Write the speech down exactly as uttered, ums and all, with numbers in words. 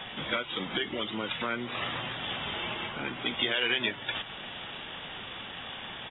You got some big ones, my friend. I didn't think you had it in you.